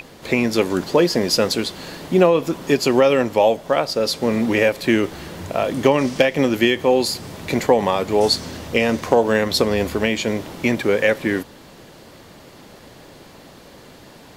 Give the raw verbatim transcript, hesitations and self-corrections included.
pains of replacing these sensors, you know, it's a rather involved process when we have to uh, go back into the vehicles, control modules, and program some of the information into it after you've